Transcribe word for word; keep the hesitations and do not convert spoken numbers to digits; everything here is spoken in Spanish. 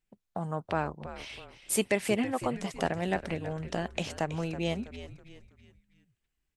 o no pago. Si prefieres no contestarme la pregunta, está muy bien.